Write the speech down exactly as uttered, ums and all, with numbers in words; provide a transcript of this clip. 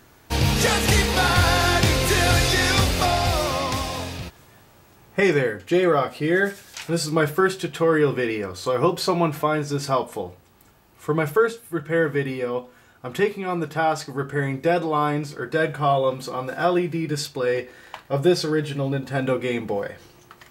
Hey there, J-Rock here. This is my first tutorial video, so I hope someone finds this helpful. For my first repair video, I'm taking on the task of repairing dead lines or dead columns on the L E D display of this original Nintendo Game Boy.